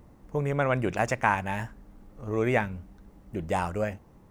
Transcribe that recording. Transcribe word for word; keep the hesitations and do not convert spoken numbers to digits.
พวกนี้มันวันหยุดราชการนะรู้หรือยังหยุดยาวด้วย